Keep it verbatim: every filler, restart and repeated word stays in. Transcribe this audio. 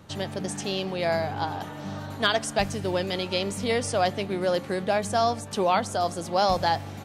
For this team, we are uh, not expected to win many games here, so I think we really proved ourselves, to ourselves as well, that